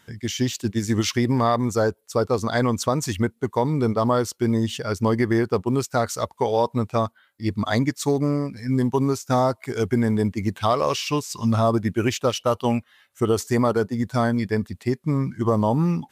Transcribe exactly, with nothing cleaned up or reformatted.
Geschichte, die Sie beschrieben haben, seit zweitausendeinundzwanzig mitbekommen, denn damals bin ich als neu gewählter Bundestagsabgeordneter eben eingezogen in den Bundestag, bin in den Digitalausschuss und habe die Berichterstattung für das Thema der digitalen Identitäten übernommen.